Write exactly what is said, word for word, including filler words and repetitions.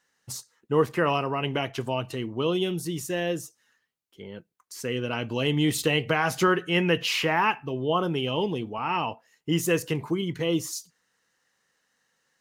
North Carolina running back Javonte Williams, he says. Can't say that I blame you, Stank Bastard. In the chat, the one and the only. Wow. He says, can Kwity Paye